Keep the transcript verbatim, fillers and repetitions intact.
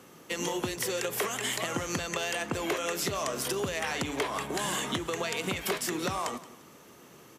And moving to the front, and remember that the world's yours. Do it how you want. You've been waiting here for too long.